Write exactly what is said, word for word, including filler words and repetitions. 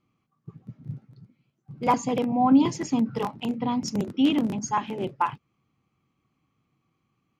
La ceremonia se centró en transmitir un mensaje de paz.